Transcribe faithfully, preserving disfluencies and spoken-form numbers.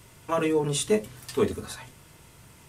まるようにして溶いてください。